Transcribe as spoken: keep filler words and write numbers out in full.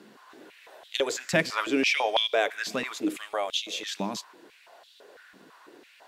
And it was in Texas. I was doing a show a while back, and this lady was in the front row, and she, she just lost